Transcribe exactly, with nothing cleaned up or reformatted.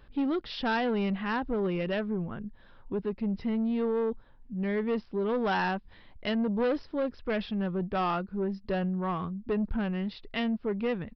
He looked shyly and happily at everyone, with a continual nervous little laugh, and the blissful expression of a dog who has done wrong, been punished, and forgiven.